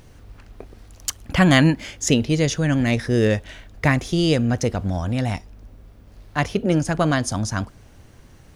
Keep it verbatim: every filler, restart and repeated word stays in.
ถ้างั้นสิ่งที่จะช่วยน้องไนท์คือการที่มาเจอกับหมอเนี่ยแหละอาทิตย์นึงสักประมาณ สองถึงสาม